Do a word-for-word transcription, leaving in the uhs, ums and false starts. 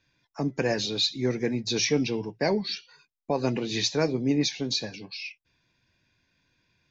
Empreses i organitzacions europeus poden registrar dominis francesos.